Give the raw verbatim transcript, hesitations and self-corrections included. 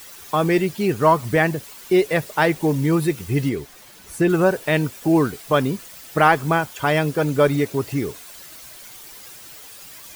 अमेरिकी rock band एएफआईको music video silver and cold पनि प्रागमा छायाङ्कन गरिएको थियो।